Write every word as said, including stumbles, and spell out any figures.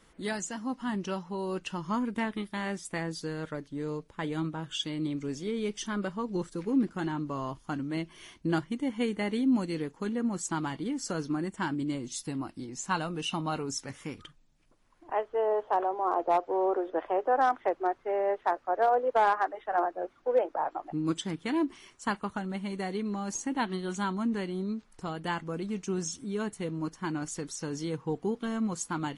یازده و پنجاه و چهار دقیقه است از رادیو پیام بخش نیمروزی یک شنبه ها گفتگو میکنم با خانم ناهید حیدری، مدیر کل مستمری سازمان تأمین اجتماعی. سلام به شما، روز بخیر. از سلام و ادب و روز بخیر دارم خدمت سرکار عالی و همه شنوندگان خوب این برنامه. متشکرم. سرکار خانم حیدری، ما سه دقیقه زمان داریم تا درباره جزئیات متناسب سازی حقوق مستمرین